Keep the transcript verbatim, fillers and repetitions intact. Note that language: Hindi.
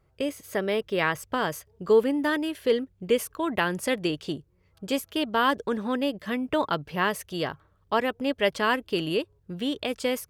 इस समय के आसपास गोविंदा ने फ़िल्म डिस्को डांसर देखी, जिसके बाद उन्होंने घंटों अभ्यास किया और अपने प्रचार के लिए वी एच एस